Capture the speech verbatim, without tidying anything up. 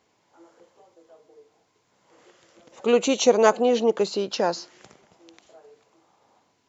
включи чернокнижника сейчас